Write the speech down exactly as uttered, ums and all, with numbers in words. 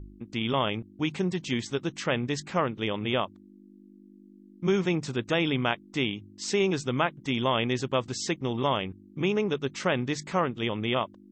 D-line, we can deduce that the trend is currently on the up. Moving to the daily M A C D, seeing as the M A C D line is above the signal line, meaning that the trend is currently on the up.